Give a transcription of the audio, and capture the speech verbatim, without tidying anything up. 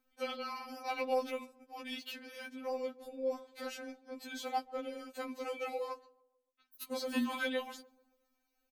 Alla badrum och rikbiljetter av på kanske en tusenlapp eller femtonhundra år. Så så fick man välja oss.